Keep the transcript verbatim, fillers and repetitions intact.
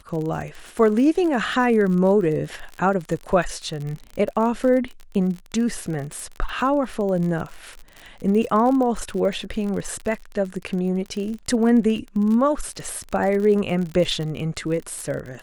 life. For leaving a higher motive out of the question, it offered inducements powerful enough in the almost worshipping respect of the community to win the most aspiring ambition into its service.